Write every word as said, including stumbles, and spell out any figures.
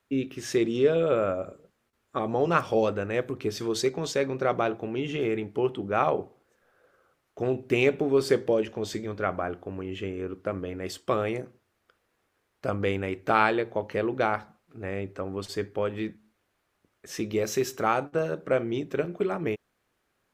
e que seria a mão na roda, né? Porque se você consegue um trabalho como engenheiro em Portugal, com o tempo você pode conseguir um trabalho como engenheiro também na Espanha, também na Itália, qualquer lugar, né? Então você pode seguir essa estrada para mim tranquilamente.